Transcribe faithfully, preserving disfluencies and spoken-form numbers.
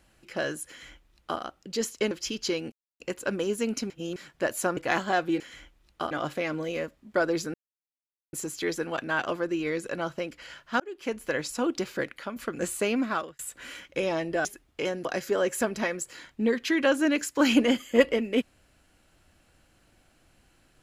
because uh, just in of teaching, it's amazing to me that some, like I'll have, you know, a family of brothers and sisters and whatnot over the years, and I'll think, how do kids that are so different come from the same house? And uh, and I feel like sometimes nurture doesn't explain it, and